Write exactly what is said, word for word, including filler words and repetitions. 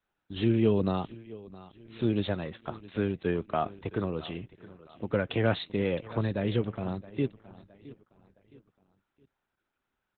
重要なツールじゃないですか。ツールというかテクノロジー。僕ら怪我して骨大丈夫かなっていう